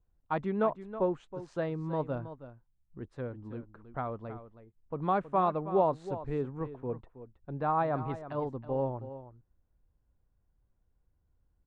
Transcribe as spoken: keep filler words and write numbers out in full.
I do not boast the same mother, returned Luke proudly, but my father was Sir Piers Rookwood, and I am his elder born.